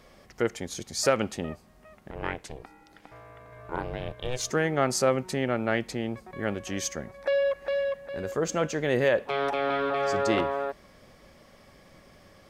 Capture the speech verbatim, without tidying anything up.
fifteen, sixteen, seventeen, and nineteen. On the E string, on seventeen, on nineteen, you're on the G string. And the first note you're going to hit is a D.